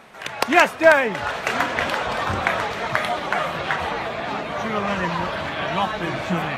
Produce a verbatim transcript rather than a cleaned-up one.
Yes, Dave! Nothing to me.